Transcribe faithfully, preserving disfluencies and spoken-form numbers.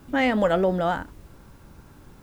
ไม่อะหมดอารมณ์แล้วอะ